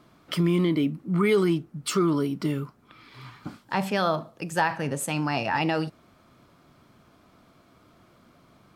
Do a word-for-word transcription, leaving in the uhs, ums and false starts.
community really, truly do. I feel exactly the same way. I know